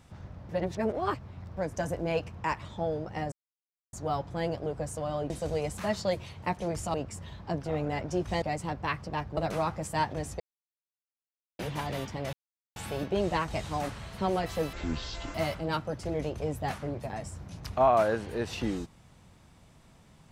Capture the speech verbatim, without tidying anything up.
doesn't make at home as well, playing at Lucas Oil, especially after we saw weeks of doing that. Defense guys have back-to-back with that raucous atmosphere we had in Tennessee. Being back at home, how much of an opportunity is that for you guys? Oh, it's, it's huge.